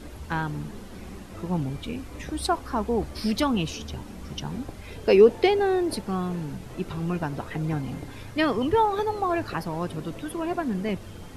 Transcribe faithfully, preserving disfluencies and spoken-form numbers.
암 그건 뭐지? 출석하고 구정에 쉬죠. 구정. 그러니까 요때는 지금 이 박물관도 안 여네요. 그냥 은평 한옥마을에 가서 저도 투숙을 해 봤는데